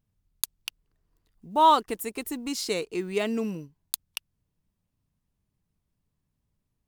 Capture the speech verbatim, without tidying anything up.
Ball ketekete bi hyɛ awia no mu.